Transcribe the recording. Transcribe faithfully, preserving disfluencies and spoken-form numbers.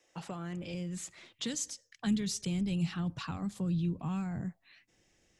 off on is just understanding how powerful you are